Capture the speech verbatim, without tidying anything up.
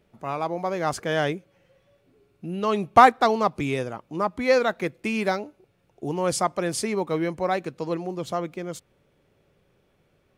para la bomba de gas que hay ahí, no impactan una piedra. Una piedra que tiran unos desaprensivos que viven por ahí, que todo el mundo sabe quiénes son.